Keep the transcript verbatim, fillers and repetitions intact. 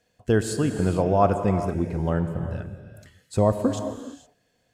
their sleep, and there's a lot of things that we can learn from them. So our first